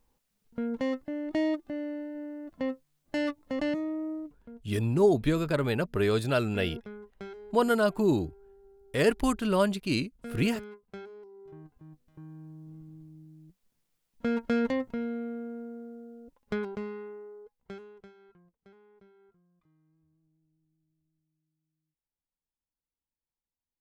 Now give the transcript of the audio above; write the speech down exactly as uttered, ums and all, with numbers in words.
ఎన్నో ఉపయోగకరమైన ప్రయోజనాలున్నాయి. మొన్న నాకు ఎయిర్పోర్ట్ లాంజ్కి ఫ్రీ యాక్సెస్